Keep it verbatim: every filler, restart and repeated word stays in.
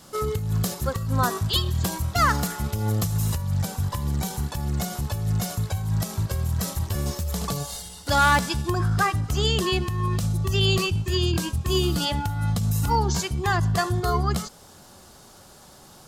Посмотрите так. В садик мы ходили, тили, тили, тили, кушать нас там научили.